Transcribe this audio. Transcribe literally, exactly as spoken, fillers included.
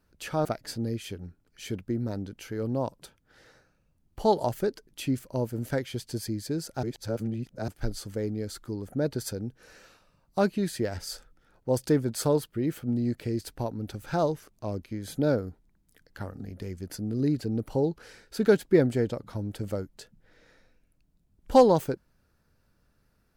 child vaccination should be mandatory or not. Paul Offit, Chief of Infectious Diseases at Pennsylvania School of Medicine, argues yes, whilst David Salisbury from the U K's Department of Health argues no. Currently, David's in the lead in the poll, so go to b m j dot com to vote. Paul Offit